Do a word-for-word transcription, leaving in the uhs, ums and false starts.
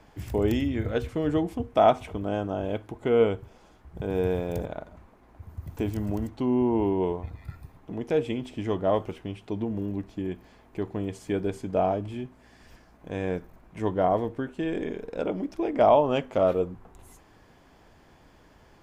Foi, acho que foi um jogo fantástico, né? Na época é, teve muito, muita gente que jogava, praticamente todo mundo que, que eu conhecia dessa idade é, jogava porque era muito legal, né, cara?